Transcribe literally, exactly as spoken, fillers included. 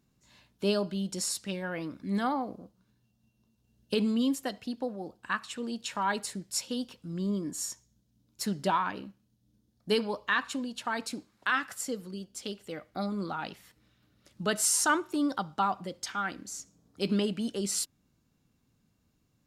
they'll be despairing. No. It means that people will actually try to take means to die. They will actually try to actively take their own life. But something about the times, it may be a